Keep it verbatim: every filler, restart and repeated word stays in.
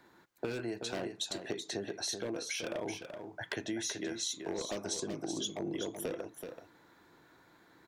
Earlier types depicted a scallop shell, a caduceus, or other symbols on the obverse.